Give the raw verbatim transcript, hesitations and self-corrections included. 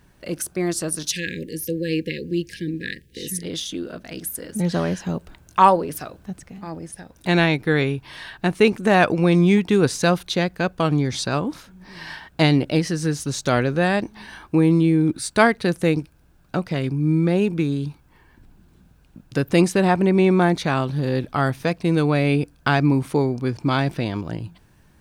experienced as a child is the way that we combat this sure. issue of A C Es. There's always hope. Always hope. That's good. Always hope. And I agree. I think that when you do a self-checkup on yourself, mm-hmm. and A C Es is the start of that, when you start to think, okay, maybe the things that happened to me in my childhood are affecting the way I move forward with my family.